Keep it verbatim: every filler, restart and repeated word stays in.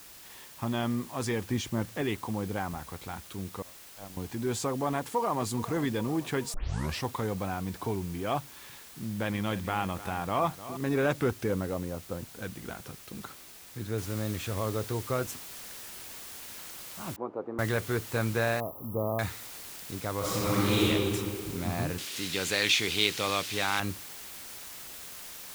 hanem azért is, mert elég komoly drámákat láttunk az elmúlt időszakban. Hát fogalmazzunk röviden úgy, hogy sokkal jobban áll, mint Kolumbia, Benny nagy bánatára. Mennyire lepődtél meg amiatt, amit eddig láthattunk? Üdvözlöm én is a hallgatókat. Hát mondhatni, meglepődtem, de, de inkább azt mondom, hogy miért. Mert így az első hét alapján